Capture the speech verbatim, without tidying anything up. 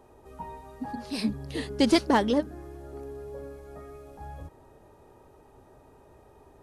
Tôi thích bạn lắm.